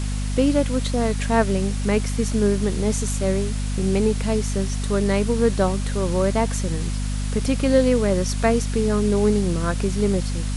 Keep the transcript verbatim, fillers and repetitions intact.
speed at which they are traveling makes this movement necessary in many cases to enable the dog to avoid accidents, particularly where the space beyond the winning mark is limited.